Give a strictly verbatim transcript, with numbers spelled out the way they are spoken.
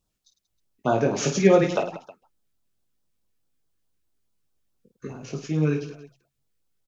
まあでも卒業はできた。まあ卒業はできた。